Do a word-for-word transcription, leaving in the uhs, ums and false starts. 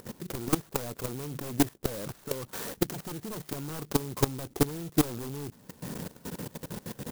che l'Est è attualmente disperso e che si ritiene sia morto in combattimenti avvenuti